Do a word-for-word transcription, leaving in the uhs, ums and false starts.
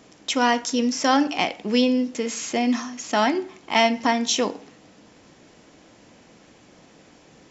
Quah Kim Song, Edwin Tessensohn and Pan Shou